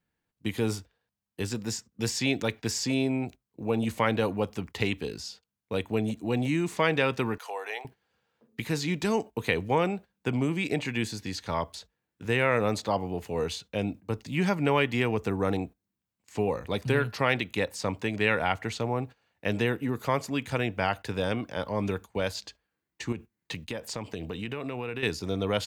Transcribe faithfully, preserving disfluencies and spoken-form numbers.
Because is it this the scene like the scene when you find out what the tape is? Like when you when you find out the recording, because you don't okay, one, the movie introduces these cops. They are an unstoppable force, and but you have no idea what they're running for. Like they're mm-hmm. trying to get something. They are after someone, and they're you're constantly cutting back to them on their quest to to get something, but you don't know what it is. And then the rest